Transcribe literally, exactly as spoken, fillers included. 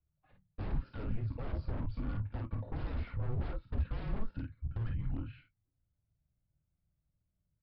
Studies also observed that the Cornish were less paternalistic than the English.